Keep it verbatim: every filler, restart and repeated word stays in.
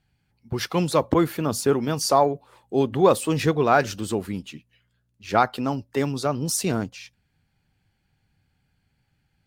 Buscamos apoio financeiro mensal ou doações regulares dos ouvintes, já que não temos anunciantes.